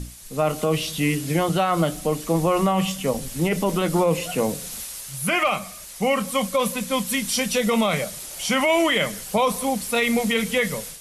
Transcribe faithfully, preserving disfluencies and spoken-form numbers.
wartości związane z polską wolnością, z niepodległością. Wzywam twórców Konstytucji trzeciego maja. Przywołuję posłów Sejmu Wielkiego.